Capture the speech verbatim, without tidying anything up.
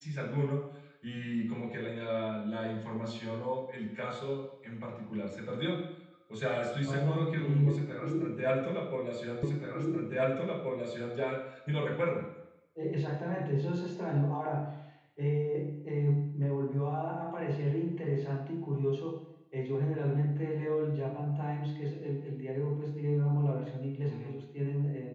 alguno y como que la, la información o el caso en particular se perdió. O sea, estoy seguro que un porcentaje bastante alto, la población, porcentaje bastante alto, la población ya ni lo recuerda. E- Exactamente, eso es extraño. Ahora, eh, eh, me volvió a, a parecer interesante y curioso. Eh, yo generalmente leo el Japan Times, que es el, el diario, pues digamos la versión inglesa que Ujú. ellos tienen